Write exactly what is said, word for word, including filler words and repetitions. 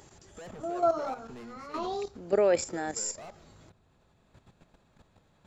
брось нас